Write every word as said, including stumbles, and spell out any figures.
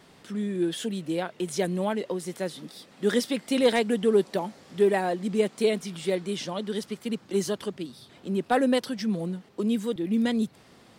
plus solidaire et dire non aux États-Unis. De respecter les règles de l'OTAN, de la liberté individuelle des gens et de respecter les, les autres pays. Il n'est pas le maître du monde au niveau de l'humanité.